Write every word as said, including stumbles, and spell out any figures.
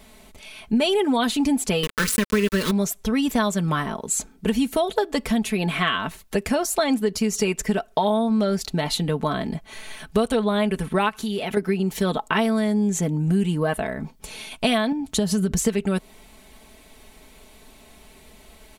Maine and Washington State are separated by almost three thousand miles. But if you folded the country in half, the coastlines of the two states could almost mesh into one. Both are lined with rocky, evergreen-filled islands and moody weather. And just as the Pacific Northwest